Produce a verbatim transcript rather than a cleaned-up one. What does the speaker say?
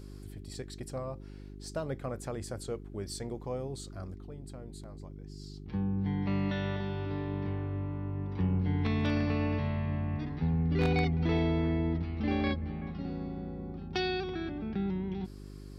fifty-six guitar, standard kind of telly setup with single coils, and the clean tone sounds like this.